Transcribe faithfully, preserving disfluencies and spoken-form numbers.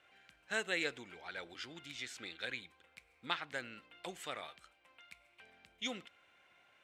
هذا يدل على وجود جسم غريب، معدن أو فراغ. يمكن